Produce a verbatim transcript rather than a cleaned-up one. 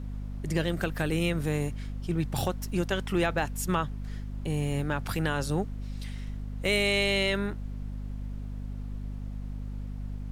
אתגרים כלכליים, וכאילו היא פחות, היא יותר תלויה בעצמה אה, מהבחינה הזו. אה,